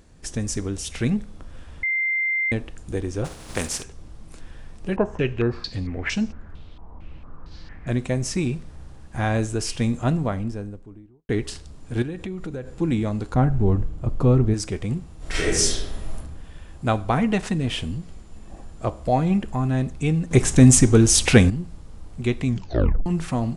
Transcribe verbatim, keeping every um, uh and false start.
extensible string. Yet there is a pencil. Let us set this in motion, and you can see as the string unwinds and the pulley rotates, relative to that pulley on the cardboard, a curve is getting traced. Now by definition, a point on an inextensible string getting found from